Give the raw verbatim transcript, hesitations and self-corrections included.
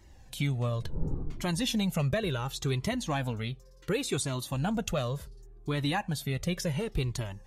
Q World. Transitioning from belly laughs to intense rivalry, brace yourselves for number twelve, where the atmosphere takes a hairpin turn.